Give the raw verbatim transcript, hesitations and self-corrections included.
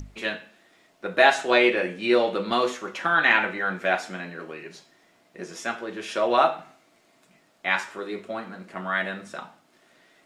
the best way to yield the most return out of your investment in your leads is to simply just show up, ask for the appointment, and come right in and sell.